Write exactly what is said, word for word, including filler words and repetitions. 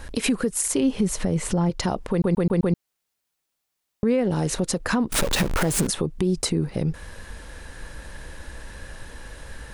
If you could see his face light up when, when, when, when, when, realize what a comfort her presence would be to him.